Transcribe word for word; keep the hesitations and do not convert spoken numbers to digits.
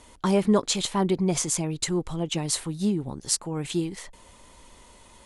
I have not yet found it necessary to apologize for you on the score of youth.